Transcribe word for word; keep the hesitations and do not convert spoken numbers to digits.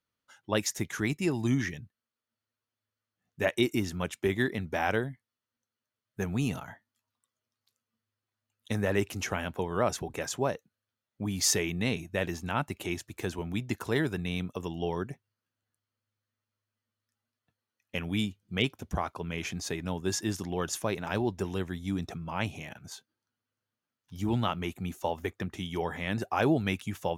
likes to create the illusion that it is much bigger and badder than we are, and that it can triumph over us. Well, guess what? We say nay. That is not the case, because when we declare the name of the Lord and we make the proclamation, say, no, this is the Lord's fight, and I will deliver you into my hands. You will not make me fall victim to your hands. I will make you fall